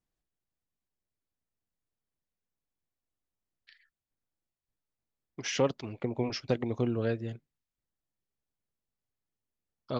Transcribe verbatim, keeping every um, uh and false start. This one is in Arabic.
مش شرط، ممكن يكون مش مترجم لكل اللغات يعني. اه